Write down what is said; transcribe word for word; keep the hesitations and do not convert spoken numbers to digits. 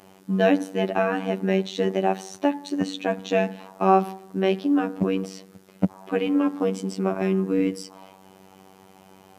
Note that I have made sure that I've stuck to the structure of making my points, putting my points into my own words,